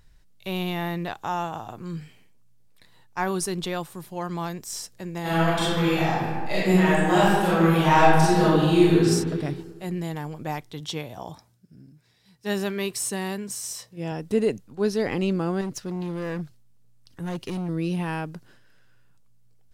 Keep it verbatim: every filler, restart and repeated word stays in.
and um, I was in jail for four months, and then I went to rehab, and then I left the rehab to go use. Okay. And then I went back to jail. Does it make sense? Yeah. Did it? Was there any moments when you were like in rehab